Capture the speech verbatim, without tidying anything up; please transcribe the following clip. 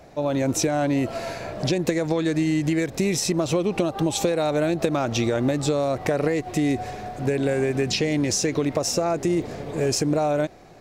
Giovani, anziani, gente che ha voglia di divertirsi, ma soprattutto un'atmosfera veramente magica, in mezzo a carretti dei decenni e secoli passati, eh, sembrava veramente